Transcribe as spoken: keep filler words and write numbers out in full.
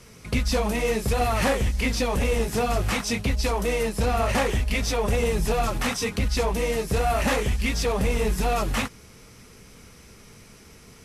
Get your hands up, hey, get your hands up, get your, get your hands up, hey, get your hands up, get your, get your hands up, hey, get your hands up, get